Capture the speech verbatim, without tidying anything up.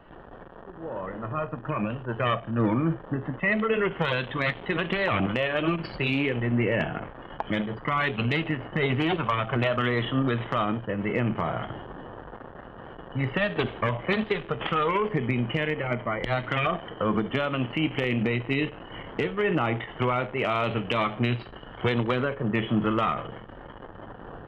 War in the House of Commons this afternoon, Mister Chamberlain referred to activity on land, sea and in the air, and described the latest phases of our collaboration with France and the Empire. He said that offensive patrols had been carried out by aircraft over German seaplane bases every night throughout the hours of darkness when weather conditions allowed.